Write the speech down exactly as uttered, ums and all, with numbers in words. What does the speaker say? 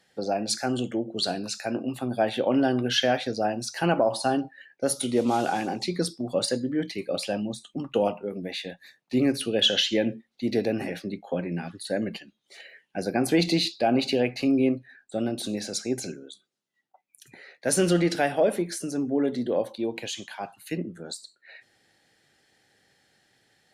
sein. Es kann Sudoku sein, es kann umfangreiche Online-Recherche sein, es kann aber auch sein, dass du dir mal ein antikes Buch aus der Bibliothek ausleihen musst, um dort irgendwelche Dinge zu recherchieren, die dir dann helfen, die Koordinaten zu ermitteln. Also ganz wichtig, da nicht direkt hingehen, sondern zunächst das Rätsel lösen. Das sind so die drei häufigsten Symbole, die du auf Geocaching-Karten finden wirst.